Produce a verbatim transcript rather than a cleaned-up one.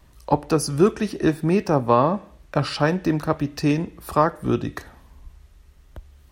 Ob das wirklich Elfmeter war, erscheint dem Kapitän fragwürdig.